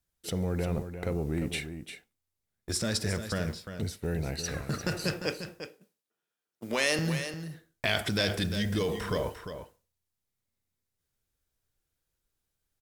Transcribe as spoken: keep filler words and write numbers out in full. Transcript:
somewhere down somewhere at Pebble, Pebble Beach. Beach. It's nice to it's have nice friends. To have friends. It's very nice to have friends. When, when after that, after did that, you go did you pro? pro?